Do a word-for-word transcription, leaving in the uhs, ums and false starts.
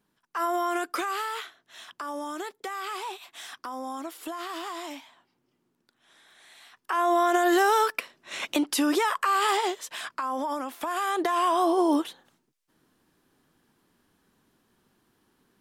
I wanna cry, I wanna die, I wanna fly. I wanna look into your eyes, I wanna find out.